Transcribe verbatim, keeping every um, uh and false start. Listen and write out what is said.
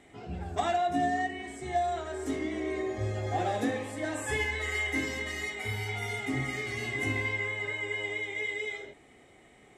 Para ver si así, para ver si así